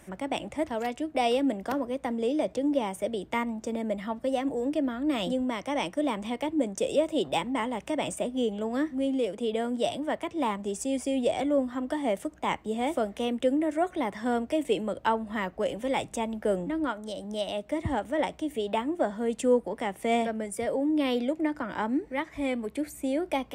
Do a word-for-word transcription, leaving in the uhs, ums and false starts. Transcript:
mà các bạn thích. Thật ra trước đây á, mình có một cái tâm lý là trứng gà sẽ bị tanh, cho nên mình không có dám uống cái món này. Nhưng mà các bạn cứ làm theo cách mình chỉ á, thì đảm bảo là các bạn sẽ ghiền luôn á. Nguyên liệu thì đơn giản và cách làm thì siêu siêu dễ luôn, không có hề phức tạp gì hết. Phần kem trứng nó rất là thơm, cái vị mật ong hòa quyện với lại chanh gừng, nó ngọt nhẹ nhẹ kết hợp với lại cái vị đắng và hơi chua của cà phê, và mình sẽ uống ngay lúc nó còn ấm. Rắc thêm một chút xíu cacao